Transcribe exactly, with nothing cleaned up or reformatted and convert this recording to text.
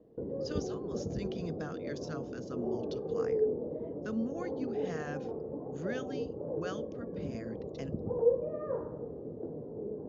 So it's almost thinking about yourself as a multiplier. The more you have really well prepared and